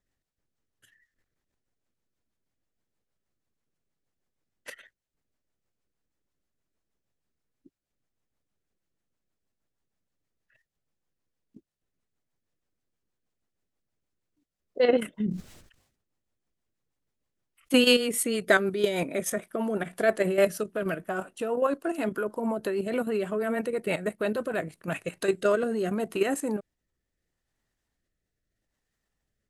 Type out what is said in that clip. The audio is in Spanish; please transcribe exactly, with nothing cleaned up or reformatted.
Eh, Sí, sí, también. Esa es como una estrategia de supermercados. Yo voy, por ejemplo, como te dije, los días obviamente que tienen descuento, pero no es que estoy todos los días metida, sino